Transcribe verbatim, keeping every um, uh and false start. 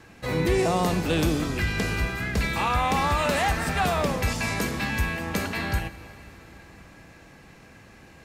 Neon blue.